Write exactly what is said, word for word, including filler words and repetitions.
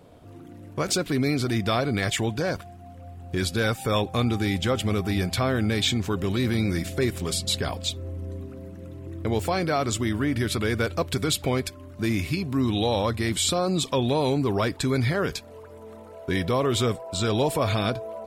Well, that simply means that he died a natural death. His death fell under the judgment of the entire nation for believing the faithless scouts. And we'll find out as we read here today that up to this point, the Hebrew law gave sons alone the right to inherit. The daughters of Zelophehad